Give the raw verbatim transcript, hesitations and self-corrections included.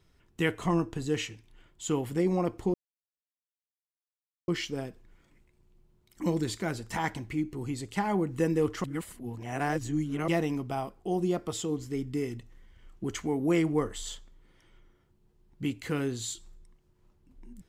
their current position. So if they want to push, push that, oh, this guy's attacking people, he's a coward, then they'll try you know, getting about all the episodes they did, which were way worse. Because